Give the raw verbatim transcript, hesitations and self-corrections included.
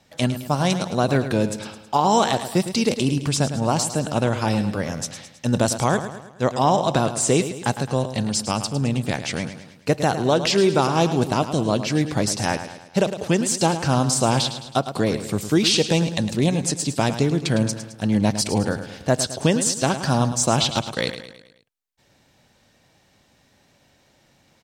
and fine leather goods, all at fifty to eighty percent less than other high-end brands. And the best part? They're all about safe, ethical, and responsible manufacturing. Get that luxury vibe without the luxury price tag. Hit up quince.com slash upgrade for free shipping and three sixty-five day returns on your next order. That's quince.com slash upgrade.